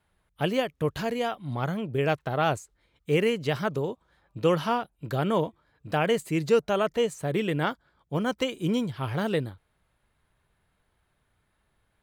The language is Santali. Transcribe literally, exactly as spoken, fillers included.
ᱟᱞᱮᱭᱟᱜ ᱴᱚᱴᱷᱟ ᱨᱮᱭᱟᱜ ᱢᱟᱨᱟᱝ ᱵᱮᱲᱟ ᱛᱟᱨᱟᱥ ᱮᱹᱨᱮ ᱡᱟᱦᱟᱸ ᱫᱚ ᱫᱚᱲᱦᱟ ᱜᱟᱱᱚᱜ ᱫᱟᱲᱮ ᱥᱤᱨᱡᱟᱹᱣ ᱛᱟᱞᱟᱛᱮ ᱥᱟᱹᱨᱤ ᱞᱮᱱᱟ ᱚᱱᱟᱛᱮ ᱤᱧᱤᱧ ᱦᱟᱦᱟᱲᱟ ᱞᱮᱱᱟ ᱾